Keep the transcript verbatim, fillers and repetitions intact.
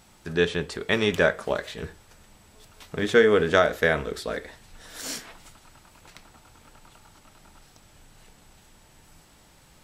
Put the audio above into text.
addition to any deck collection. Let me show you what a giant fan looks like.